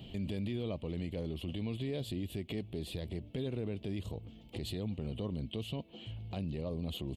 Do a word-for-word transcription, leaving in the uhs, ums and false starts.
entendido la polémica de los últimos días y dice que, pese a que Pérez Reverte dijo que sea un pleno tormentoso, han llegado a una solución